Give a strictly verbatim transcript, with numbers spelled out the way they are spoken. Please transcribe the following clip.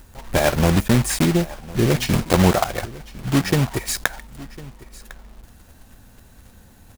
perno difensivo della cinta muraria duecentesca.